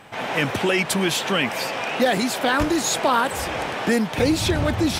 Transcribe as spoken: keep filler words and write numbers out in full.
and play to his strengths. Yeah, he's found his spots, been patient with his